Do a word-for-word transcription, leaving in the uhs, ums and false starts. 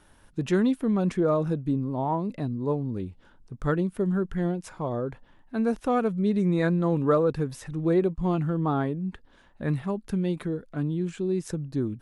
The journey from Montreal had been long and lonely, the parting from her parents hard, and the thought of meeting the unknown relatives had weighed upon her mind and helped to make her unusually subdued.